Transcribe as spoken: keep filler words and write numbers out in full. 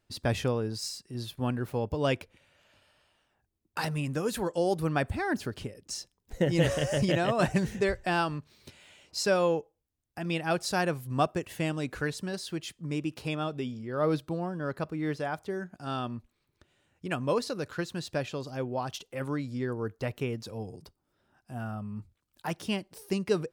special is is wonderful. But like, I mean, those were old when my parents were kids. You know, you know, and they're um, so. I mean, outside of Muppet Family Christmas, which maybe came out the year I was born or a couple years after, um, you know, most of the Christmas specials I watched every year were decades old. Um, I can't think of